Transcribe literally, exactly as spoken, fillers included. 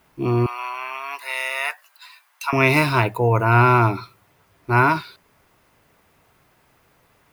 อืมเพชรทำไงให้หายโกรธอ่ะนะ